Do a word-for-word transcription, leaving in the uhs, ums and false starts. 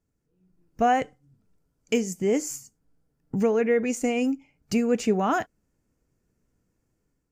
But is this roller derby saying, do what you want?